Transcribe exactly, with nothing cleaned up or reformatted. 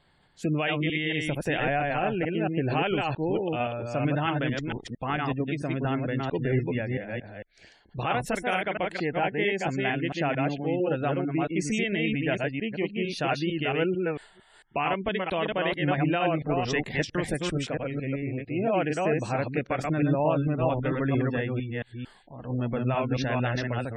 सुनवाई के लिए इस हफ्ते आया था, लेकिन फिलहाल उसको संविधान बेंच को, पांच जजों की संविधान बेंच को भेज दिया गया है। भारत सरकार का पक्ष ये था कि समलैंगिक शादियों को रजामंदी इसलिए नहीं दी जा सकती क्योंकि शादी केवल पारंपरिक तौर पर एक महिला और पुरुष एक हेटेरोसेक्सुअल कपल के लिए होती है और इससे भारत के पर्सनल लॉज में बहुत गड़बड़ी हो जाएगी और उनमें बदलाव भी शायद लाने पड़ सकते हैं।